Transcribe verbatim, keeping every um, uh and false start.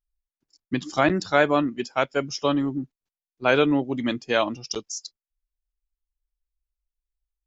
Mit freien Treibern wird Hardwarebeschleunigung leider nur rudimentär unterstützt.